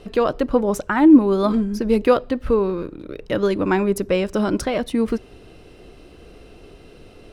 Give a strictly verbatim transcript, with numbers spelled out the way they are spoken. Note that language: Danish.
gjort det på vores egen måder. Mm. Så vi har gjort det på, jeg ved ikke, hvor mange vi er tilbage efterhånden, treogtyve